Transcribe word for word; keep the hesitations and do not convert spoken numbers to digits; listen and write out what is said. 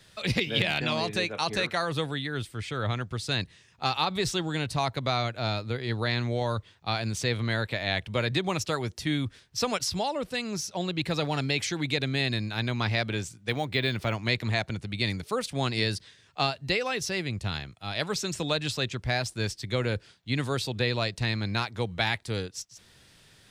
yeah, no, I'll take I'll here. take ours over yours for sure, one hundred percent. Uh, obviously, we're going to talk about uh, the Iran war uh, and the Save America Act, but I did want to start with two somewhat smaller things only because I want to make sure we get them in, and I know my habit is they won't get in if I don't make them happen at the beginning. The first one is uh, daylight saving time. Uh, ever since the legislature passed this to go to universal daylight time and not go back to